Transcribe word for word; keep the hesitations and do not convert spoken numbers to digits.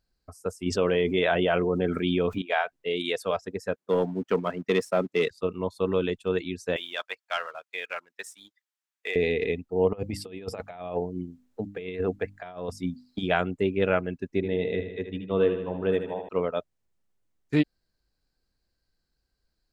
así sobre que hay algo en el río gigante y eso hace que sea todo mucho más interesante. Eso no solo el hecho de irse ahí a pescar, ¿verdad? Que realmente sí, eh, en todos los episodios acaba un, un pez, un pescado así gigante que realmente tiene, eh, es digno del nombre de monstruo, ¿verdad? Sí,